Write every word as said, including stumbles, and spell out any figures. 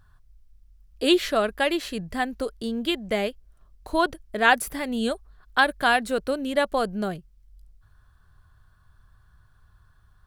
এই সরকারি সিদ্ধান্ত ইঙ্গিত দেয়, খোদ রাজধানীও আর কার্যত নিরাপদ নয়